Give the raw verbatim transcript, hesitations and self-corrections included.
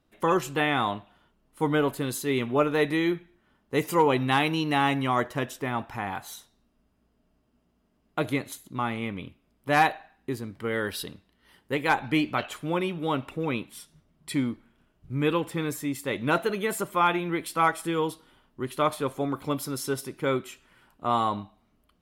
first down for Middle Tennessee. And what do they do? They throw a ninety-nine-yard touchdown pass against Miami. That is embarrassing. They got beat by twenty-one points to Middle Tennessee State. Nothing against the Fighting Rick Stockstill. Rick Stockstill, former Clemson assistant coach. Um,